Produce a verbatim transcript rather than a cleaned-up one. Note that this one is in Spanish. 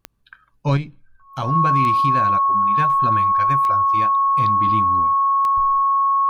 Hoy aún va dirigida a la comunidad flamenca de Francia en bilingüe.